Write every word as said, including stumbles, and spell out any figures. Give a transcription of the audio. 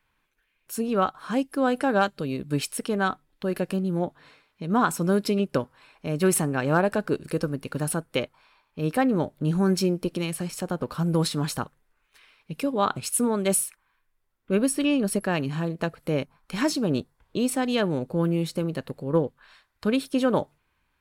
次は俳句はいかがというぶしつけな問いかけにも、えまあそのうちにと、えー、ジョイさんが柔らかく受け止めてくださって、えー、いかにも日本人的な優しさだと感動しました。えー、今日は質問です。ウェブスリー の世界に入りたくて、手始めにイーサリアムを購入してみたところ、取引所の